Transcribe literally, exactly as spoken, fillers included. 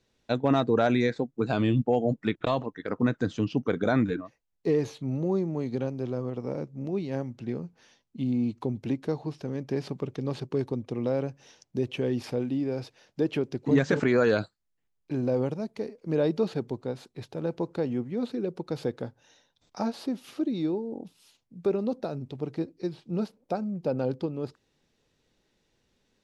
algo natural y eso, pues a mí es un poco complicado porque creo que una extensión súper grande, ¿no? Es muy, muy grande, la verdad, muy amplio y complica justamente eso porque no se puede controlar. De hecho, hay salidas. De hecho, te Y hace cuento, frío allá. la verdad que, mira, hay dos épocas. Está la época lluviosa y la época seca. Hace frío, f- pero no tanto porque es, no es tan, tan alto, no es